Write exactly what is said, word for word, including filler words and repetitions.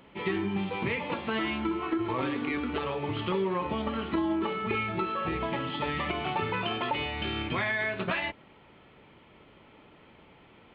Didn't pick a thing, but I kept that old store open as long as we would pick and sing. Where the band